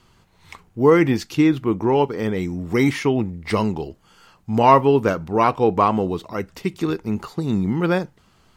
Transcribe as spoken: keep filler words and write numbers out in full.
Worried his kids would grow up in a racial jungle. Marveled that Barack Obama was articulate and clean. Remember that?